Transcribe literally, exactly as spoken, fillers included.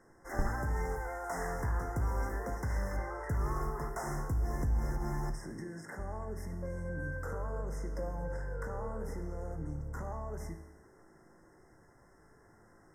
So just call if you need me, call if you don't, call if you love me, call if you